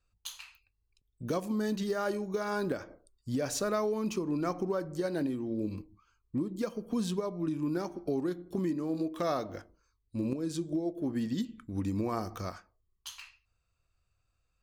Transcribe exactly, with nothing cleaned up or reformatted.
Gavumenti ya Uganda yasalawo nti olunaku lwa January luwumu lujja kukuzibwa buli lunaku olw'ekkumi n'omukaaga mu mwezi gw'okubiri buli mwaka.